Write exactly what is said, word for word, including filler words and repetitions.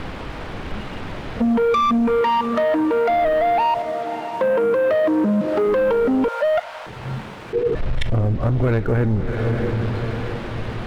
Um, I'm going to go ahead and